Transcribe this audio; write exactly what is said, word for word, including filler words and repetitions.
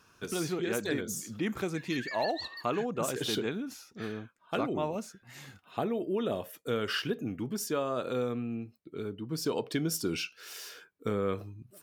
Das das ist, ja, Dennis. Den, den präsentiere ich auch. Hallo, da ist der schön. Dennis. Äh, Hallo. Sag mal was. Hallo Olaf. Äh, Schlitten, du bist ja, ähm, äh, du bist ja optimistisch. Äh,